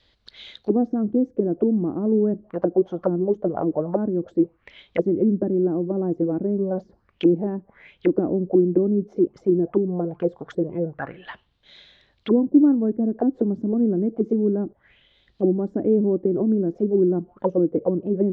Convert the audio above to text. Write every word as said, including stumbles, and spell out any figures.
Kuvassa on keskellä tumma alue, jota kutsutaan mustan aukon varjoksi, ja sen ympärillä on valaiseva rengas, kehä, joka on kuin donitsi siinä tumman keskuksen ympärillä. Tuon kuvan voi käydä katsomassa monilla nettisivuilla, muun muassa E H T:n omilla sivuilla. Osoite on event